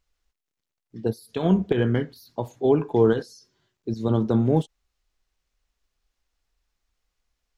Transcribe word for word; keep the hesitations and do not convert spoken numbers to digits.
The stone pyramids of Old Kores is one of the most